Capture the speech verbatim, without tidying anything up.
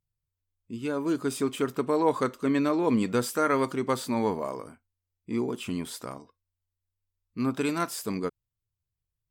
Я выкосил чертополох от каменоломни до старого крепостного вала и очень устал. На тринадцатом году